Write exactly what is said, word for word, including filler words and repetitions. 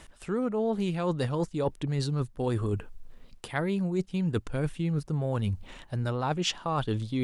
Through it all he held the healthy optimism of boyhood, carrying with him the perfume of the morning and the lavish heart of youth.